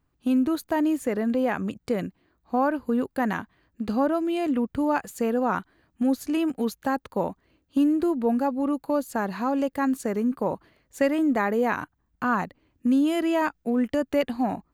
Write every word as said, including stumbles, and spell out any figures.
ᱦᱤᱱᱫᱩᱥᱛᱷᱟᱱᱤ ᱥᱮᱨᱮᱧ ᱨᱮᱭᱟᱜ ᱢᱤᱫᱴᱟᱝ ᱦᱚᱨ ᱦᱩᱭᱩᱜ ᱠᱟᱱᱟ ᱫᱷᱚᱨᱚᱢᱤᱭᱟᱹ ᱞᱩᱴᱷᱩᱣᱟᱜ ᱥᱮᱨᱣᱟ ᱢᱩᱥᱞᱤᱢ ᱩᱥᱛᱟᱫ ᱠᱚ ᱦᱤᱱᱫᱩ ᱵᱚᱸᱜᱟᱼᱵᱩᱨᱩ ᱠᱚ ᱥᱟᱨᱦᱟᱣ ᱞᱮᱠᱟᱱ ᱥᱮᱨᱮᱧ ᱠᱚ ᱥᱮᱨᱮᱧ ᱫᱟᱲᱮᱭᱟᱜ ᱟᱨ ᱱᱤᱭᱟᱹ ᱨᱮᱭᱟᱜ ᱩᱞᱴᱟᱹᱛᱮᱫ ᱦᱚᱸ᱾